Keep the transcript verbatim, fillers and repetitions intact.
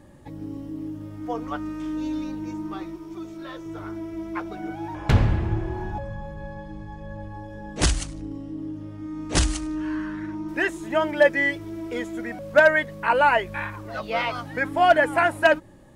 for not killing this my useless son. Agbedo. This young lady is to be buried alive. Yes. Before the sunset